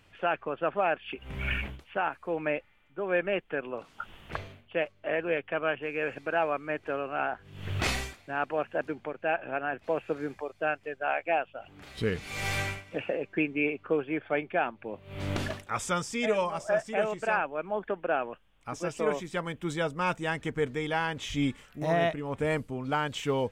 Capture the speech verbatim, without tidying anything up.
sa cosa farci, sa come, dove metterlo, cioè eh, lui è capace, che è bravo a metterlo nella, nella porta più importante, nel posto più importante della casa, sì. E quindi così fa in campo. A San Siro, è, a San Siro è, è ci bravo, siamo... è molto bravo. A San Siro questo... ci siamo entusiasmati anche per dei lanci, uno eh... nel primo tempo, un lancio